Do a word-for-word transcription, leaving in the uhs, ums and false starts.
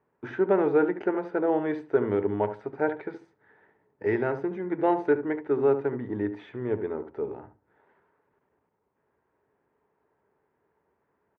Şu ben özellikle mesela onu istemiyorum. Maksat herkes eğlensin çünkü dans etmek de zaten bir iletişim ya bir noktada.